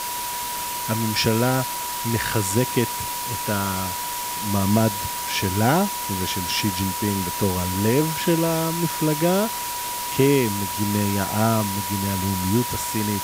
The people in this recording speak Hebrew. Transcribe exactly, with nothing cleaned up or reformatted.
הממשלה מחזקת את המעמד שלה ושל שי ג'ינפינג בתור הלב של המפלגה, כמגיני העם, מגיני הלאומיות הסינית